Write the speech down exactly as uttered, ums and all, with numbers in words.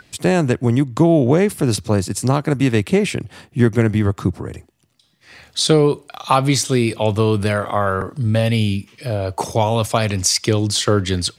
Understand that when you go away for this place, it's not going to be a vacation. You're going to be recuperating. So obviously, although there are many uh, qualified and skilled surgeons